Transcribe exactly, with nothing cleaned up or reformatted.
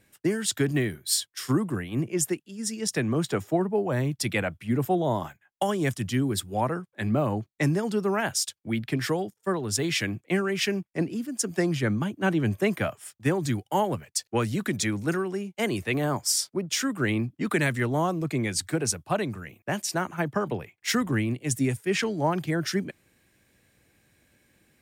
There's good news. TruGreen is the easiest and most affordable way to get a beautiful lawn. All you have to do is water and mow, and they'll do the rest. Weed control, fertilization, aeration, and even some things you might not even think of. They'll do all of it, while you can do literally anything else. With TruGreen, you can have your lawn looking as good as a putting green. That's not hyperbole. TruGreen is the official lawn care treatment.